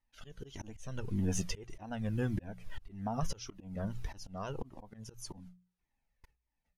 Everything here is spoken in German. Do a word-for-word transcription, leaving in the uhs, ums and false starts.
Friedrich-Alexander-Universität Erlangen-Nürnberg den Masterstudiengang Personal und Organisation.